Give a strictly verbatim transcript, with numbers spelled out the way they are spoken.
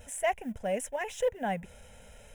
Second place, why shouldn't I be?